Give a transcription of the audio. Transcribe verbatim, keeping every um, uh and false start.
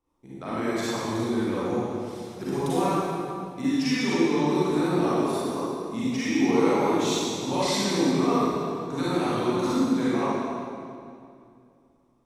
남의 차 방송된다고? 근데 보통 한 일주일 정도는 그냥 놔뒀어요. 일주일이 뭐예요? 구 박 십 일 정도는 그냥 놔둬도 큰 문제가